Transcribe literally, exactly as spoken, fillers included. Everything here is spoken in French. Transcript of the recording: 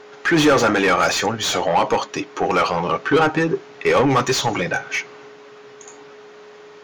Plusieurs améliorations lui seront apportées pour le rendre plus rapide et augmenter son blindage.